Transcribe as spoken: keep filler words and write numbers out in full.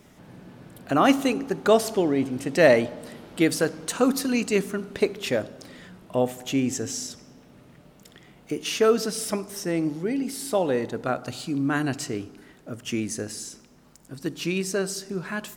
And I think the gospel reading today gives a totally different picture of Jesus. It shows us something really solid about the humanity of Jesus, of the Jesus who had